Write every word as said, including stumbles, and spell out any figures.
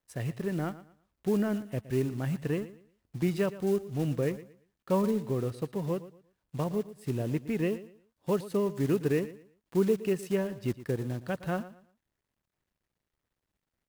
ᱥᱟᱹᱦᱤᱛ ᱨᱮᱱᱟᱜ ᱯᱩᱱᱟᱱ ᱮᱯᱨᱤᱞ ᱢᱟᱹᱦᱤᱛᱨᱮ ᱵᱤᱡᱟᱯᱩᱨ ᱢᱩᱢᱵᱟᱭ ᱠᱟᱹᱣᱰᱤ ᱜᱚᱲᱚ ᱥᱚᱯᱚᱦᱚᱫ ᱵᱟᱵᱚᱫ ᱥᱤᱞᱟᱞᱤᱯᱤ ᱨᱮ ᱦᱚᱨᱥᱚ ᱵᱤᱨᱩᱫᱽ ᱨᱮ ᱯᱩᱞᱚᱠᱮᱥᱤᱭᱟᱜ ᱡᱤᱛᱠᱟᱹᱨ ᱨᱮᱱᱟᱜ ᱠᱟᱛᱷᱟ